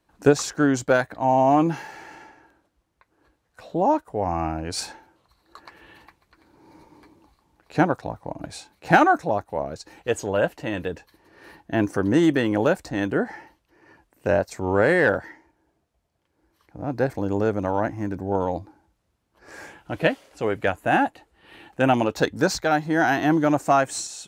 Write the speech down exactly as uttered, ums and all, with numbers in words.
This screws back on clockwise. Counterclockwise. Counterclockwise. It's left-handed. And for me being a left-hander, that's rare. I definitely live in a right-handed world. Okay, so we've got that. Then I'm going to take this guy here. I am going to five,